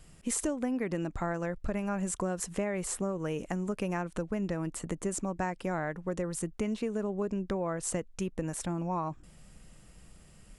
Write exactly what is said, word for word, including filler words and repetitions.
He still lingered in the parlor, putting on his gloves very slowly and looking out of the window into the dismal backyard where there was a dingy little wooden door set deep in the stone wall.